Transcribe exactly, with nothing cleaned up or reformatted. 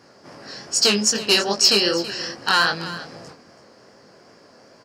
Students would be able to um,